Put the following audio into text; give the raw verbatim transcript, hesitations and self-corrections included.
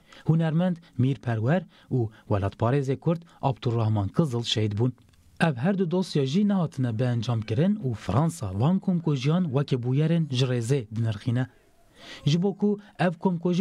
هنرمند میرپرور و ولاتپارێز کورد عبدالرحمان Kızıl şehit bûn. Ev her du dosya jî nehatine bi encam kirin û Fransa van komkojiyan wekî bûyerên ji rêzê dinirxîne. Ji bo ku ev komkojî